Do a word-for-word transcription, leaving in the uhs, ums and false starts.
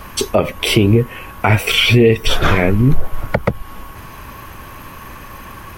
of King Athelstan.